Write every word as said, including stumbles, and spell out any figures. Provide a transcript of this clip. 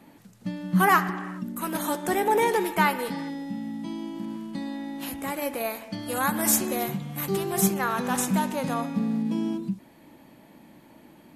ほら、このホットレモネードみたいに。ヘタレで弱虫で泣き虫な私だけど、